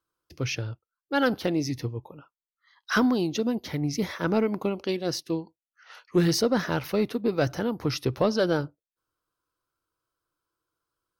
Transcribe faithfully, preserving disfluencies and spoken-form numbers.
باشم، منم کنیزی تو بکنم. اما اینجا من کنیزی همه رو میکنم غیر از تو. رو حساب حرفای تو به وطنم پشت پا زدم.